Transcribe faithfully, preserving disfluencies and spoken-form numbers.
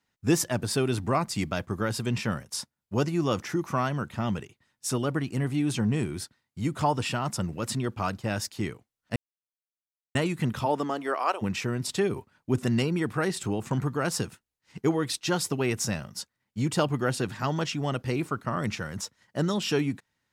This episode is brought to you by Progressive Insurance. Whether you love true crime or comedy, celebrity interviews or news, you call the shots on what's in your podcast queue. And now you can call them on your auto insurance too with the Name Your Price tool from Progressive. It works just the way it sounds. You tell Progressive how much you want to pay for car insurance, and they'll show you